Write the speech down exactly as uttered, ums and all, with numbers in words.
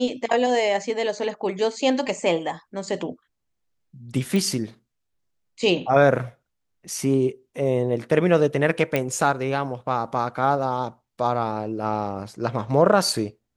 te hablo de así de los old school. Yo siento que Zelda, no sé tú. Difícil. A Sí, ver, si en el término de tener que pensar, digamos, pa- para cada, para las, las mazmorras, sí.